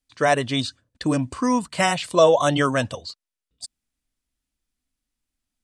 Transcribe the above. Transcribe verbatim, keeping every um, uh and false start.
strategies to improve cash flow on your rentals.